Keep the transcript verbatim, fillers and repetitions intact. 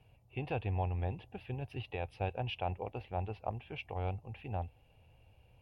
Hinter dem Monument befindet sich derzeit ein Standort des Landesamt für Steuern und Finanzen.